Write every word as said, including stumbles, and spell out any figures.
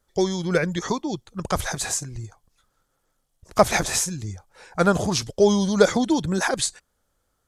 قيود ولا عندي حدود، نبقى في الحبس حسن ليا، نبقى في الحبس حسن ليا. انا نخرج بقيود ولا حدود من الحبس